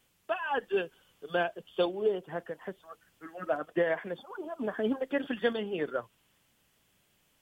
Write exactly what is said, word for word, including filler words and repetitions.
بعد ما تسويت هكا نحس الوضع بدا احنا شو يهمنا يهمنا كيف الجماهير